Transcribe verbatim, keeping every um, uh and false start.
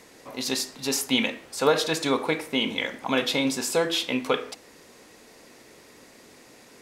is just, just theme it. So let's just do a quick theme here. I'm going to change the search input